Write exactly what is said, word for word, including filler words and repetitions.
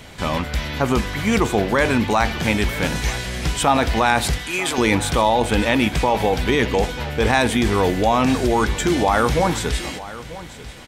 tone have a beautiful red and black painted finish. Sonic Blast easily installs in any twelve volt vehicle that has either a one or two wire horn system.